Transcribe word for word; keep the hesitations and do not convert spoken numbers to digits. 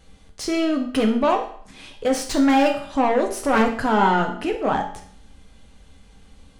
To gimbal is to make holes like a gimlet.